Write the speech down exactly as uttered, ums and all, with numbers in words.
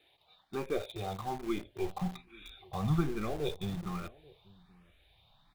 L'affaire fit un grand bruit au Cook, en Nouvelle-Zélande et dans la